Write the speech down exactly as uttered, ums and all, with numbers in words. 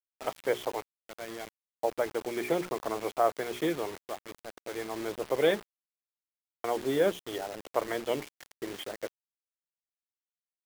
Després, segons que deien el plec de condicions, com que no ens estava fent així, doncs serien el mes de febrer, en els dies, i ara ens permet doncs, iniciar aquest.